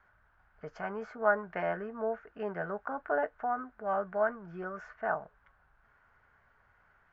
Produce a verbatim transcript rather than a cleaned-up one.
The Chinese yuan barely moved in the local platform while bond yields fell.